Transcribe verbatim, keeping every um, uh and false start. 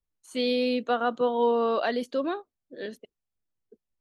C'est par rapport au- à l'estomac? Euh,